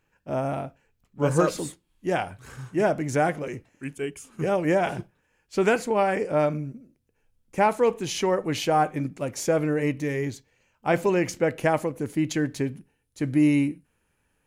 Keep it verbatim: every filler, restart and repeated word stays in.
Uh, rehearsal. Yeah. Yeah, exactly. Retakes. Yeah, yeah. So that's why um, Calf Rope the Short was shot in like seven or eight days. I fully expect Calf Rope the Feature to to be